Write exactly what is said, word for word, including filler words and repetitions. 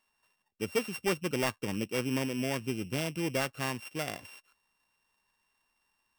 The official sportsbook of Locked On. Make every moment more. Visit FanDuel dot com slash